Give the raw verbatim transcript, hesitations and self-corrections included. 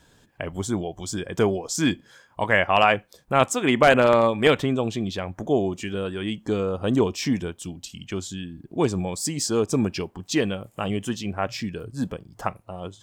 哎，不是我不是，哎，对我是 OK。 好，来，那这个礼拜呢没有听众信箱，不过我觉得有一个很有趣的主题，就是为什么 C 十二 这么久不见呢？那因为最近他去了日本一趟啊，